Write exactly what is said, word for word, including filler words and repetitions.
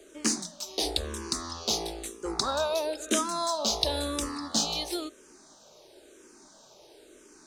The words don't come.